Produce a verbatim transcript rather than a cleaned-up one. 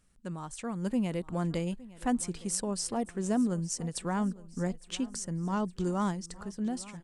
The master, on looking at it one day, fancied he saw a slight resemblance in its round red cheeks and mild blue eyes to Clytemnestra.